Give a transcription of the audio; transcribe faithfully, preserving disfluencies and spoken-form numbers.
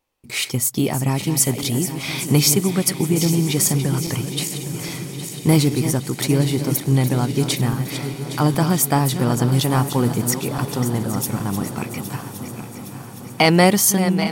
k štěstí a vrátím se dřív, než si vůbec uvědomím, že jsem byla pryč. Ne, že bych za tu příležitost nebyla vděčná, ale tahle stáž byla zaměřená politicky a to nebyla zrovna moje parketa. Emerson